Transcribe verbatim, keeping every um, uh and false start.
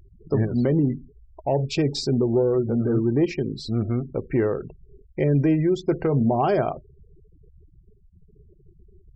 the yes. many objects in the world and their relations mm-hmm. appeared. And they used the term Maya